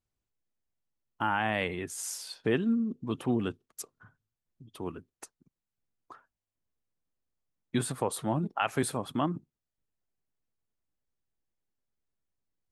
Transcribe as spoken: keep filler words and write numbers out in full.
عايز فيلم بطولة بطولة يوسف عثمان. عارف يوسف عثمان؟